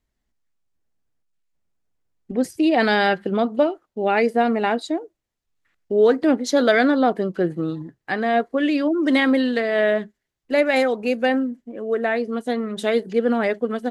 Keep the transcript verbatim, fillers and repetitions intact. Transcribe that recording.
بصي، انا في المطبخ وعايزه اعمل عشاء، وقلت ما فيش الا رنا اللي هتنقذني. انا كل يوم بنعمل آه، تلاقي بقى هو جبن، واللي عايز مثلا مش عايز جبن وهياكل مثلا